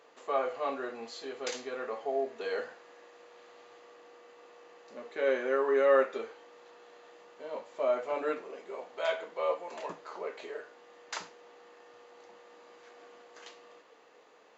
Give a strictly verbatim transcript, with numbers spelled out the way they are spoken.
five hundred and see if I can get her to hold there. Okay, there we are at the you know, five hundred. Let me go back above one more click here.